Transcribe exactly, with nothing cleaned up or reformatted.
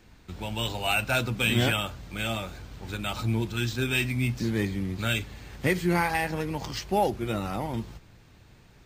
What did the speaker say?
Er kwam wel geluid uit opeens, ja. ja. Maar ja, of dat nou genot is, dat weet ik niet. Dat weet u niet. Nee. Heeft u haar eigenlijk nog gesproken daarna? Want...